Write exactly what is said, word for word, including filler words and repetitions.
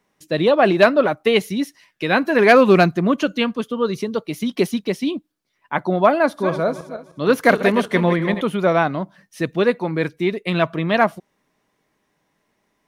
estaría validando la tesis que Dante Delgado durante mucho tiempo estuvo diciendo que sí, que sí, que sí. A cómo van las cosas, no descartemos que Movimiento Ciudadano se puede convertir en la primera